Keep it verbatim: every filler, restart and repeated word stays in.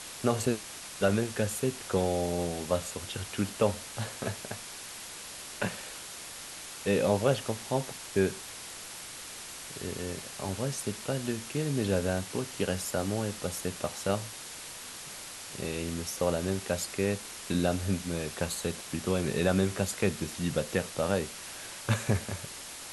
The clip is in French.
Non, c'est la même cassette qu'on va sortir tout le temps. Et en vrai, je comprends parce que, euh, en vrai, c'est pas lequel, mais j'avais un pote qui récemment est passé par ça. Et il me sort la même casquette, la même euh, cassette plutôt, et et la même casquette de célibataire, pareil.